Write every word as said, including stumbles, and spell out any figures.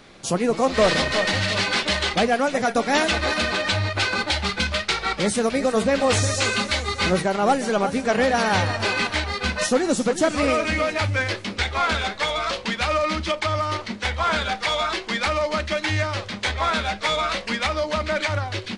Sonido Cóndor. Baila anual, deja tocar. Este domingo nos vemos en los carnavales de la Martín Carrera. Sonido Super Charlie.